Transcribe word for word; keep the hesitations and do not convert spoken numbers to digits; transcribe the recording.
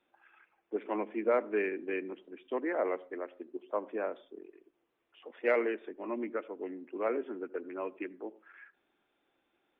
desconocidas de, de nuestra historia, a las que las circunstancias eh, sociales, económicas o coyunturales en determinado tiempo